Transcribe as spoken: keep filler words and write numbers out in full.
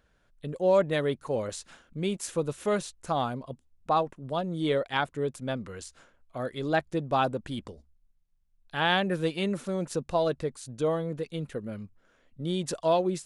An ordinary course meets for the first time about one year after its members are elected by the people, and the influence of politics during the interim needs always